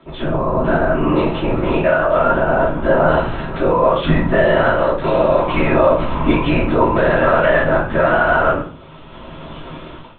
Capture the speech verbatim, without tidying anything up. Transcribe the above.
冗談に君が笑った。どうしてあの時を引き止められなかった。